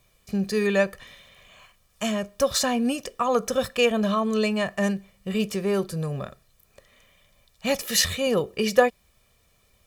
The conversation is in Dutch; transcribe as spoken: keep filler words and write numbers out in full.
natuurlijk. Uh, toch zijn niet alle terugkerende handelingen een ritueel te noemen. Het verschil is dat